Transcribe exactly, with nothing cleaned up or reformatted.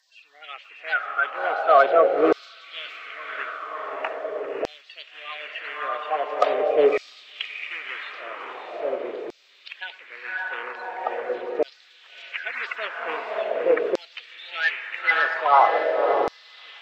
Right off the bat, but I do so I don't believe technology or telecommunications, computers, uh, half of these things. How do you think the concept of society can evolve?